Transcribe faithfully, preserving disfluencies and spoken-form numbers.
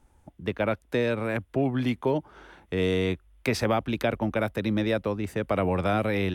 de carácter público eh, que se va a aplicar con carácter inmediato, dice, para abordar el